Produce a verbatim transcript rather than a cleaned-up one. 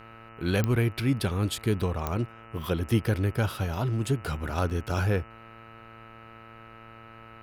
Laboratory جانچ کے دوران غلطی کرنے کا خیال مجھے گھبرا دیتا ہے۔